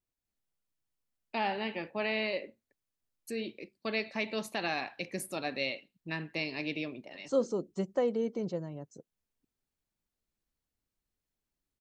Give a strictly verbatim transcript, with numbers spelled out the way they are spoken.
あ、なんかこれ、つい、これ回答したらエクストラで何点あげるよみたいなやつ。そうそう、絶対れいてんじゃないやつ。